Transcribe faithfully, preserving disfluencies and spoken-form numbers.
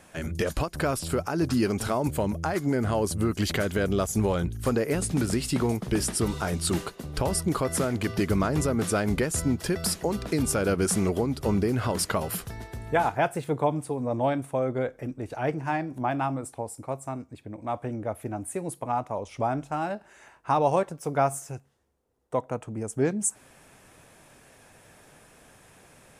Der Podcast für alle, die ihren Traum vom eigenen Haus Wirklichkeit werden lassen wollen. Von der ersten Besichtigung bis zum Einzug. Thorsten Kotzan gibt dir gemeinsam mit seinen Gästen Tipps und Insiderwissen rund um den Hauskauf. Ja, herzlich willkommen zu unserer neuen Folge Endlich Eigenheim. Mein Name ist Thorsten Kotzan, ich bin unabhängiger Finanzierungsberater aus Schwalmtal. Habe heute zu Gast Doktor Tobias Wilms.